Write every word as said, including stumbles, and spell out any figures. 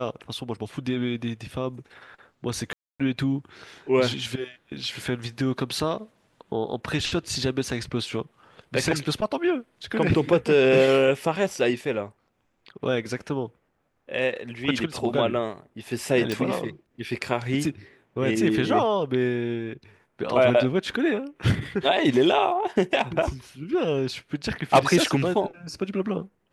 Ah, de toute façon, moi, je m'en fous des, des, des femmes. Moi, c'est que et tout. Ouais. Je, je vais, je vais faire une vidéo comme ça, en, en pré-shot si jamais ça explose, tu vois. Mais Bah, si ça comme, explose pas, tant mieux. Tu comme connais. ton pote euh, Fares, là, il fait là. Ouais, exactement. Eh, lui, Après, tu il est connais trop son gars, lui. malin. Il fait ça et Elle est tout. Il malin, fait, hein. il fait Tu crari. sais- Ouais, tu sais, il fait Et. genre, hein, mais... mais en vrai de Ouais, vrai, tu connais, hein. ouais, il est là, hein. C'est c'est bien, je peux te dire que Après, Félicia, je c'est pas, comprends. c'est pas du blabla, hein.